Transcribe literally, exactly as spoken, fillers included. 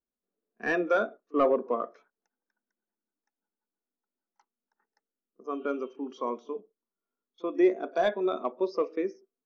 and the flower part. Sometimes the fruits also. So they attack on the upper surface